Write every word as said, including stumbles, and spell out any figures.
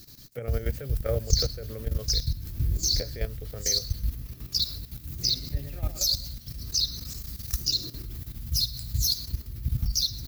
pero me hubiese gustado mucho hacer lo mismo que, que hacían tus amigos.